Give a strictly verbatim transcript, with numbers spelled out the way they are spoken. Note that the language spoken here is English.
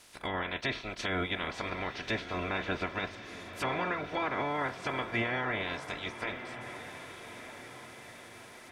or in addition to, you know, some of the more traditional measures of risk. So I'm wondering, what are some of the areas that you think